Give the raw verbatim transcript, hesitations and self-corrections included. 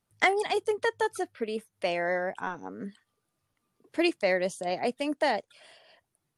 I mean, I think that that's a pretty fair, um, pretty fair to say. I think that